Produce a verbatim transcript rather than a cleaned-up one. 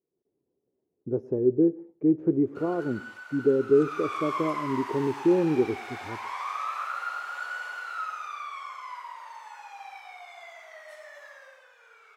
Dasselbe gilt für die Fragen, die der Berichterstatter an die Kommission gerichtet hat.